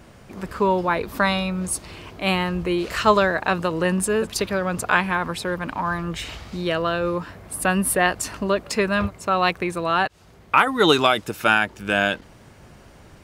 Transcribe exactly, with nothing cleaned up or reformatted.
The cool white frames and the color of the lenses. The particular ones I have are sort of an orange yellow sunset look to them, so I like these a lot. I really like the fact that